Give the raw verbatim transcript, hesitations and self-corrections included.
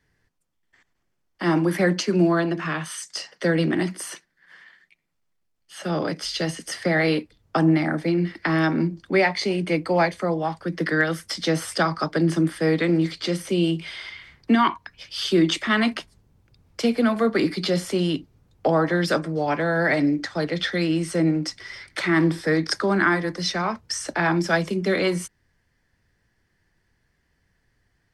Um, we've heard two more in the past thirty minutes. So it's just, it's very unnerving. Um, we actually did go out for a walk with the girls to just stock up on some food, and you could just see not huge panic taken over, but you could just see orders of water and toiletries and canned foods going out of the shops. Um, so I think there is